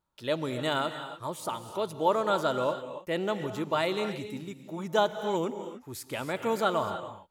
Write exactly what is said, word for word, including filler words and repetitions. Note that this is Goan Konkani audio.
फाटल्या म्हयन्याक हांव सामकोच बरो ना जालों तेन्ना म्हजे बायलेन घेतिल्ली कुयदाद पळोवन हुस्क्यामेकळों जालों हांव.